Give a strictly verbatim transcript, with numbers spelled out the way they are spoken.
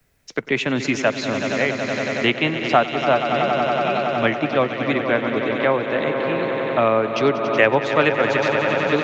Expectation उसी हिसाब से होगी, राइट। लेकिन साथ ही साथ में मल्टी क्लाउड की भी रिक्वायरमेंट होती है। क्या होता है कि जो डेवऑप्स वाले प्रोजेक्ट्स होते हैं